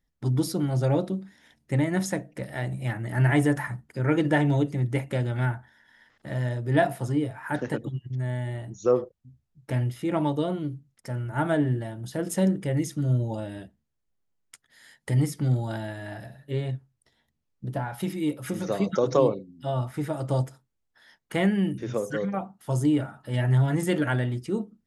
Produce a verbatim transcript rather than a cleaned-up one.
بتبص لنظراته تلاقي نفسك، يعني انا عايز اضحك، الراجل ده هيموتني من الضحك يا جماعة. آه لا فظيع. حتى كان آه بالظبط. كان في رمضان كان عمل مسلسل كان اسمه آه كان اسمه آه ايه بتاع فيفي فيفي بتاع فيفي قطاطا قطاطا. ولا اه فيفي قطاطا. كان فيفا قطاطا؟ الصراحة فظيع، يعني هو نزل على اليوتيوب.